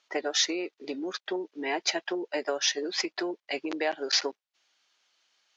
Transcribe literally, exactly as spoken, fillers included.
Erosi, limurtu, mehatxatu edo seduzitu egin behar duzu.